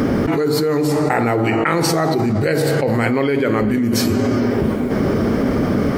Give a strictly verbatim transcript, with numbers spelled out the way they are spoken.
questions and I will answer to the best of my knowledge and ability.